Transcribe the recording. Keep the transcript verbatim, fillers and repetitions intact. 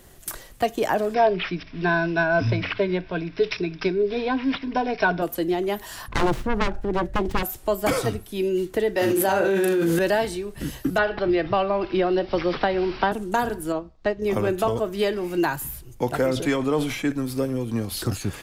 takiej arogancji na, na tej scenie politycznej, gdzie mnie, ja jestem daleka do oceniania, ale słowa, które ten czas poza wszelkim trybem za, wyraził, bardzo mnie bolą i one pozostają bar, bardzo, pewnie ale głęboko to... wielu w nas. Okej, okay, ale to ja od razu się jednym zdaniem odniosę.